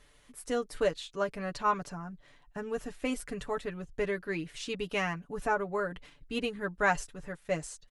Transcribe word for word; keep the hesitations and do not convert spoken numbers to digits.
It still twitched like an automaton, and with a face contorted with bitter grief, she began, without a word, beating her breast with her fist.